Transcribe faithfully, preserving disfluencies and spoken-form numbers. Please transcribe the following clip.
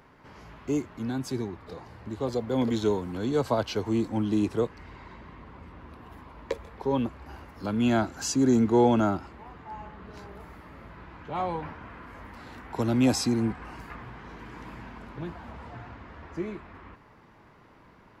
E innanzitutto di cosa abbiamo bisogno? Io faccio qui un litro con la mia siringona. Ciao! Con la mia siringona. Come? Sì!